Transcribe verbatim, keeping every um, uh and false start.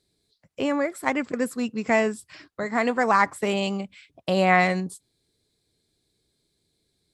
And we're excited for this week because we're kind of relaxing and